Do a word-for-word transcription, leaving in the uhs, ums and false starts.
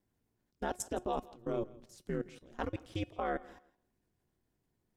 not step off the road spiritually? How do we keep our